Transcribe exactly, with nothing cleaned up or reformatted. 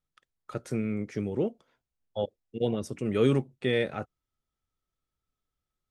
같은 규모로 어, 먹어놔서 좀 여유롭게 아,